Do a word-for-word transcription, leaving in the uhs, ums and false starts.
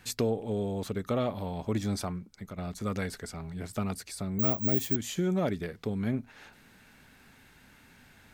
氏とそれから堀潤さん、それから津田大介さん、安田夏樹さんが毎週週替わりで当面